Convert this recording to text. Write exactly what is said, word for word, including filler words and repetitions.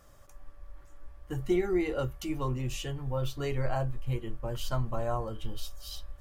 The theory of devolution was later advocated by some biologists.